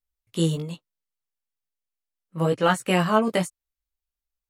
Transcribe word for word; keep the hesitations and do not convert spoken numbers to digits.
kiinni. Voit laskea halutessa